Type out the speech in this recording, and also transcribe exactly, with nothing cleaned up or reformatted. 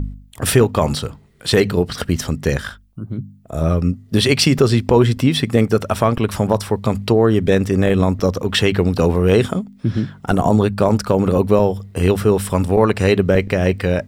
veel kansen. Zeker op het gebied van tech. Mm-hmm. Um, dus ik zie het als iets positiefs. Ik denk dat afhankelijk van wat voor kantoor je bent in Nederland, dat ook zeker moet overwegen. Mm-hmm. Aan de andere kant komen er ook wel heel veel verantwoordelijkheden bij kijken